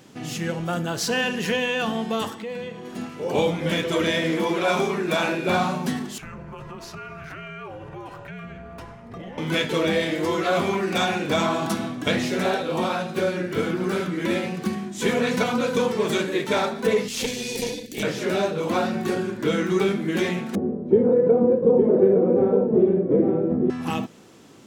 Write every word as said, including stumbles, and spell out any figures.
Sur ma nacelle j'ai embarqué oh métolé, oh la oh la la. Sur ma nacelle j'ai embarqué oh métolé, oh la oh la la. Pêche la droite, le loup le mulet, sur les cornes de ton pose tes catéchis. Pêche la droite, le loup le mulet, sur les cornes de ton pose tes catéchis.